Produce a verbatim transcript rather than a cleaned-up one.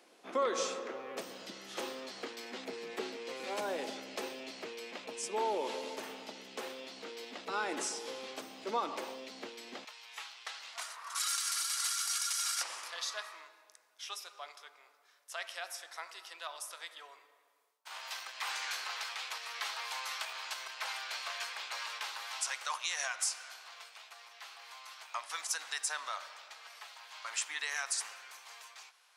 Push. drei, zwei, eins. Come on. Hey Steffen, Schluss mit Bankdrücken. Zeig Herz für kranke Kinder aus der Region. Zeigt auch ihr Herz. Am fünfzehnten Dezember beim Spiel der Herzen.